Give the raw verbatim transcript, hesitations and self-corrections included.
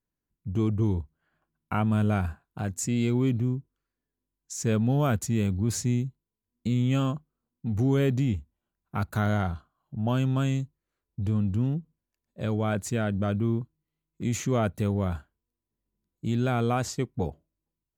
dòdò, àmàlà àti ewédú, sẹ̀mó àti ẹ̀gúsí, iyán, búrẹ́dì, àkàrà, mọ́ínmọ́ín, dùndún, ẹ̀wà àti àgbàdo, iṣu àtẹ̀wà, ilá alásèpọ̀.